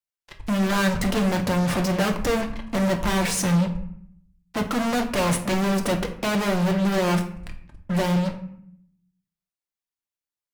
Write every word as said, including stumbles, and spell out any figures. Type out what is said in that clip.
and ran to Gilmerton for the doctor and the parson. I could not guess the news that ever would lure them.